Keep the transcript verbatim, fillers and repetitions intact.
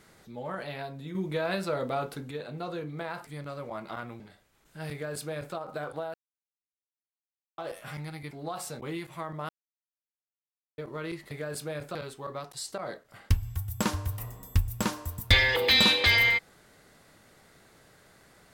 more, and you guys are about to get another math, another one on. Uh, you guys may have thought that last. I, I'm gonna get a lesson. Wave harmonic. Get ready. You guys may have thought because we're about to start.